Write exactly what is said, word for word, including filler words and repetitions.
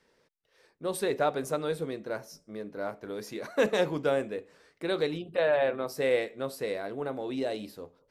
No sé, estaba pensando eso mientras, mientras te lo decía, justamente. Creo que el Inter, no sé, no sé, alguna movida hizo.